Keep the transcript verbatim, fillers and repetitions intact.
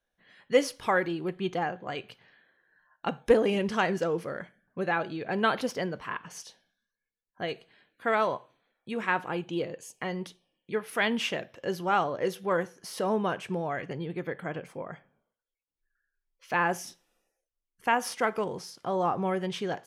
This party would be dead like a billion times over without you, and not just in the past. Like, Karel, you have ideas, and your friendship as well is worth so much more than you give it credit for. Faz, Faz struggles a lot more than she lets